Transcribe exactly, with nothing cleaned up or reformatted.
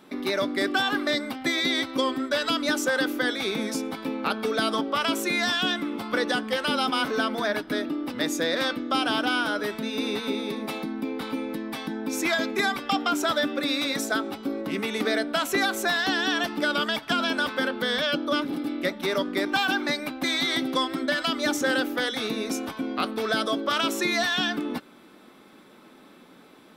Quiero quedarme en ti, condéname a ser feliz, a tu lado para siempre, ya que nada más la muerte me separará de ti. Si el tiempo pasa deprisa y mi libertad se acerca, dame cadena perpetua, que quiero quedarme en ti, condéname a ser feliz, a tu lado para siempre.